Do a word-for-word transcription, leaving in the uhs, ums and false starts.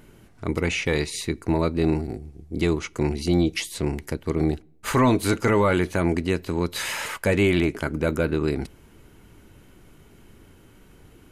обращаясь к молодым девушкам-зенитчицам, которыми фронт закрывали там где-то вот в Карелии, как догадываемся.